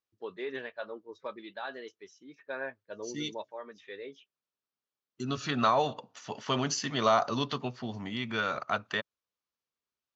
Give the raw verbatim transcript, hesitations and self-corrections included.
poderes, né? Cada um com sua habilidade, né, específica, né? Cada um Sim. de uma forma diferente. E no final foi muito similar. Luta com formiga, até